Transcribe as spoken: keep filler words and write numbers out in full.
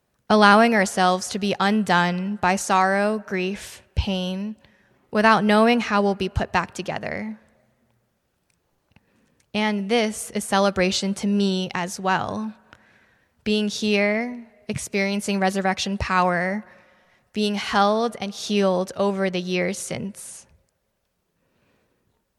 allowing ourselves to be undone by sorrow, grief, pain, without knowing how we'll be put back together. And this is celebration to me as well. Being here, experiencing resurrection power, being held and healed over the years since.